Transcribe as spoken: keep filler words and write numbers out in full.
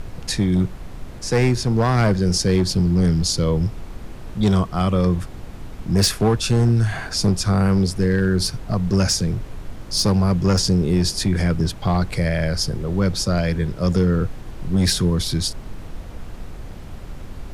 to save some lives and save some limbs. So, you know, out of misfortune, sometimes there's a blessing. So my blessing is to have this podcast and the website and other resources